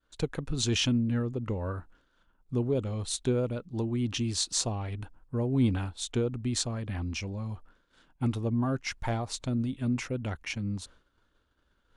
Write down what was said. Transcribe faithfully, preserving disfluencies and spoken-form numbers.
took a position near the door. The widow stood at Luigi's side, Rowena stood beside Angelo, and the march passed and the introductions.